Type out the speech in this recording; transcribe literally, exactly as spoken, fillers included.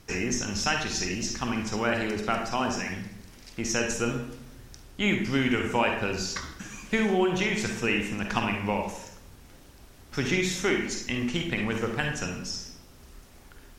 and Sadducees coming to where he was baptizing, he said to them, "You brood of vipers, who warned you to flee from the coming wrath? Produce fruit in keeping with repentance."